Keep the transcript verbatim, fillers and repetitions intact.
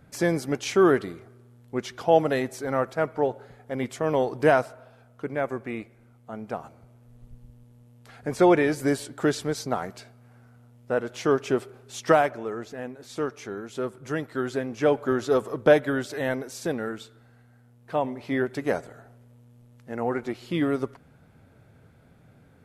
Sin's maturity, which culminates in our temporal and eternal death, could never be undone. And so it is this Christmas night that a church of stragglers and searchers, of drinkers and jokers, of beggars and sinners come here together in order to hear the